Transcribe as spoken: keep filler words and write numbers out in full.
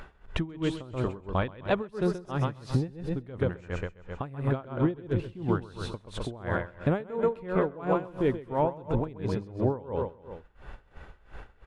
To which Sancho replied, "Ever since I have sniffed the governorship, I have gotten rid of the humors of the squire, and I don't care a wild fig for all the duennas in the world."